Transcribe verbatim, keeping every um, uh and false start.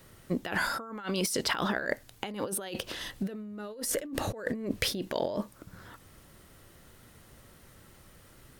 that her mom used to tell her. And it was like, the most important people